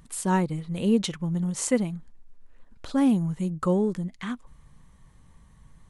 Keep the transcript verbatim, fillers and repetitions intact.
Beside it, an aged woman was sitting, playing with a golden apple.